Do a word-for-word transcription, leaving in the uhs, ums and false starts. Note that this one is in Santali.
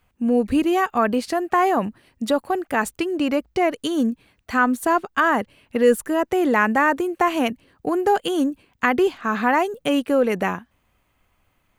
ᱢᱩᱵᱷᱤ ᱨᱮᱭᱟᱜ ᱚᱰᱤᱥᱚᱱ ᱛᱟᱭᱚᱢ ᱡᱚᱠᱷᱚᱱ ᱠᱟᱥᱴᱤᱝ ᱰᱤᱨᱮᱠᱴᱚᱨ ᱤᱧ ᱛᱷᱟᱢᱥ ᱟᱯ ᱟᱨ ᱨᱟᱹᱥᱠᱟᱹ ᱟᱛᱮᱭ ᱞᱟᱸᱫᱟ ᱟᱫᱤᱧ ᱛᱟᱦᱮᱸᱫ ᱩᱱᱫᱚ ᱤᱧ ᱟᱹᱰᱤ ᱦᱟᱦᱟᱲᱟᱜ ᱤᱧ ᱟᱹᱭᱠᱟᱹᱣ ᱞᱮᱫᱟ ᱾